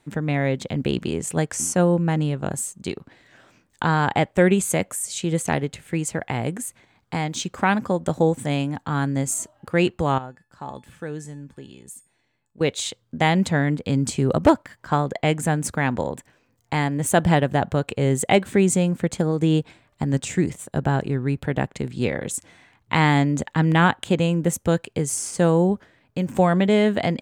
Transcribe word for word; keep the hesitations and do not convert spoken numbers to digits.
for marriage and babies, like so many of us do. Uh, at thirty-six, she decided to freeze her eggs, and she chronicled the whole thing on this great blog called Frozen Please, which then turned into a book called Eggs Unscrambled. And the subhead of that book is Egg Freezing, Fertility, and the Truth About Your Reproductive Years. And I'm not kidding. This book is so informative and